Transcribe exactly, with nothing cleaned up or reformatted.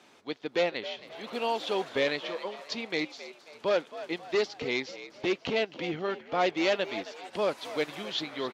With the banish, you can also banish your own teammates, but in this case, they can be hurt by the enemies. But when using your